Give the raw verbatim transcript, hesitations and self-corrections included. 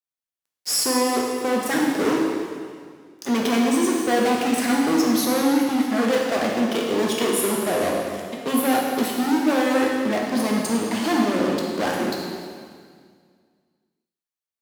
So, for example, and again, this is a fallback example, so I'm sorry if you've heard it, but I think it illustrates it quite well, is that if you were representing a hemorrhoid gland,